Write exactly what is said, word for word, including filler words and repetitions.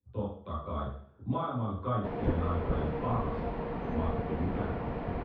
Totta kai. Maailman kaikkien aikojen paras Matti Nykänen.